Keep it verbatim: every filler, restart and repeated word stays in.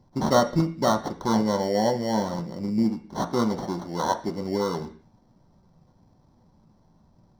He saw Pete Doctor putting on a long line, and he knew the skirmishers were active and wary.